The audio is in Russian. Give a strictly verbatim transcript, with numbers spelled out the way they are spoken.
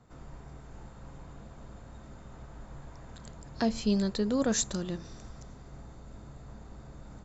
афина ты дура что ли